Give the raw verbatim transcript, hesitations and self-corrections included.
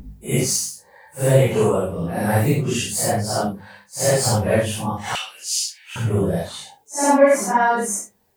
It's very doable, and I think we should set some set some benchmark targets to do that. Some words about